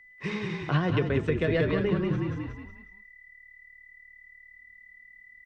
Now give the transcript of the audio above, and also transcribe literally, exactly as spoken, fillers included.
Ah, yo pensé que había conejos.